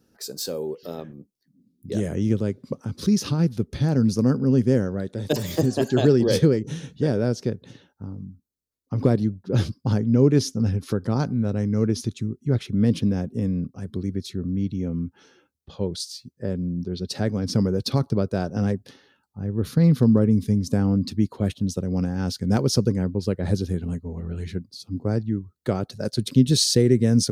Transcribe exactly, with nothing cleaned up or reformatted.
And so, um, yeah. yeah, you could like, please hide the patterns that aren't really there, right? That is what you're really right. doing. Yeah, that's good. Um, I'm glad you, I noticed, and I had forgotten that I noticed that you, you actually mentioned that in, I believe it's your Medium posts, and there's a tagline somewhere that talked about that. And I, I refrained from writing things down to be questions that I want to ask. And that was something I was like, I hesitated. I'm like, oh, I really should. So I'm glad you got to that. So can you just say it again so